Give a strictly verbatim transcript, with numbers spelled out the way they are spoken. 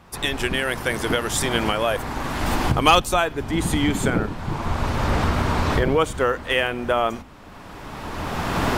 engineering things I've ever seen in my life. I'm outside the D C U Center in Worcester, and um,